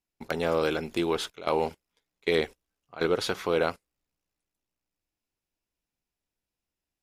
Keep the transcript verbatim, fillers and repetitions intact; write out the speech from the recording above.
acompañado del antiguo esclavo, que, al verse fuera